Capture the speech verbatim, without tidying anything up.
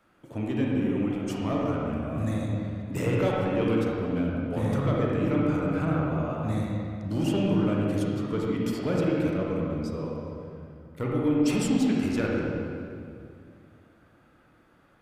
공개된 내용을 좀 종합을 하면 네. 내가 권력을 잡으면 네. 어떡하겠다 이런 발언 하나와 네. 무속 논란이 계속 불거지고 이 두 가지를 결합을 하면서 결국은 최순실 대자를